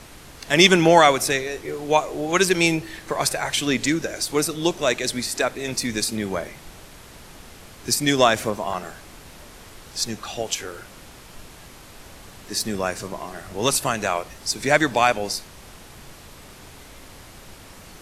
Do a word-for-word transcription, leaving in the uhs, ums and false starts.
And even more, I would say, what, what does it mean for us to actually do this? What does it look like as we step into this new way? This new life of honor. This new culture. This new life of honor. Well, let's find out. So if you have your Bibles,